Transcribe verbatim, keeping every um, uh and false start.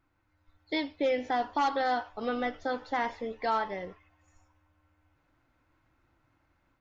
Lupins are popular ornamental plants in gardens.